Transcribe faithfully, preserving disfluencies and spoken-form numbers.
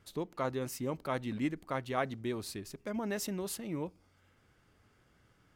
Por causa de ancião, por causa de líder, por causa de A, de B ou C. Você permanece no Senhor.